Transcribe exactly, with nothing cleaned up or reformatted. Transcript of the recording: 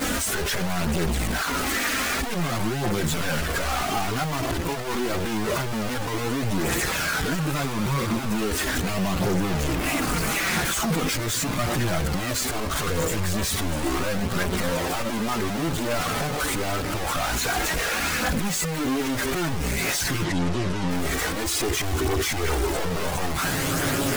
stečená dedina. Nebola vôbec veľká a na mape pohoria by ju ani nebolo vidieť. Ledva ju bolo vidieť na mape dediny. V skutočnosti patria k miestam, ktoré existujú len preto, aby mali ľudia odkiaľ pochádzať. Vysmír je ich plný skrytých dediniek, mestečík vočierov oblohom.